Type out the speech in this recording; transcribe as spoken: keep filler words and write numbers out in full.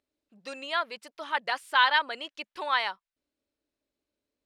ਦੁਨੀਆ ਵਿੱਚ ਤੁਹਾਡਾ ਸਾਰਾ ਮਨੀ ਕਿੱਥੋਂ ਆਇਆ?